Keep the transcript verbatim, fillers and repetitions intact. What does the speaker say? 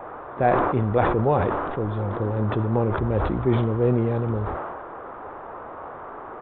that in black and white, for example, and to the monochromatic vision of any animal.